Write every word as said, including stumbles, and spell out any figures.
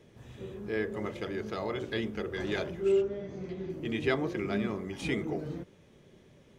eh, comercializadores e intermediarios. Iniciamos en el año dos mil cinco.